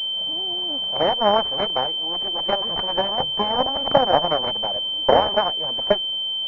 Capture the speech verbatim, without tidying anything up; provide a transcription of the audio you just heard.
Man, no, listen, anybody, would you, would you have something to do? Do you want to read about it? I want to read about it. Why not? You know, because